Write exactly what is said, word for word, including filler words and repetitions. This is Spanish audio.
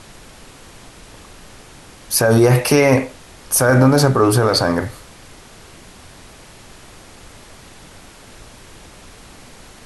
¿Sabías que... ¿Sabes dónde se produce la sangre?